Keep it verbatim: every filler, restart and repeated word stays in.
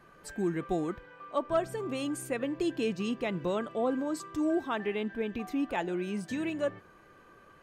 School report: a person weighing seventy kilograms can burn almost two hundred twenty-three calories during a